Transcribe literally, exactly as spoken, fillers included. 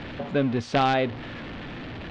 help them decide